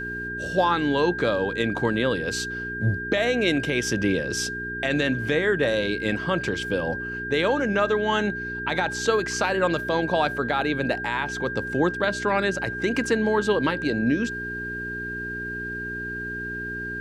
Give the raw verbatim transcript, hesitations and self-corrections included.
Juan Loco in Cornelius, banging quesadillas, and then Verde in Huntersville. They own another one. I got so excited on the phone call, I forgot even to ask what the fourth restaurant is. I think it's in Mooresville. It might be a new